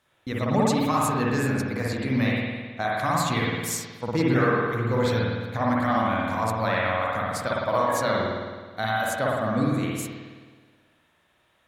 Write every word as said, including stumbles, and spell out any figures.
You have a multifaceted business because you do make uh, costumes for people who go to Comic-Con and cosplay and all that kind of stuff, but also uh, stuff from movies.